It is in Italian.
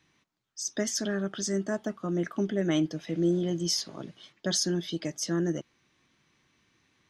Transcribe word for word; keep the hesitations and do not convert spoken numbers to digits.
Spesso era rappresentata come il complemento femminile di Sole, personificazione del